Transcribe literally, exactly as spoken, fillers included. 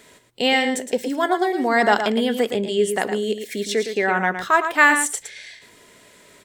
And if you want to learn more about any of the indies that we featured here on our podcast,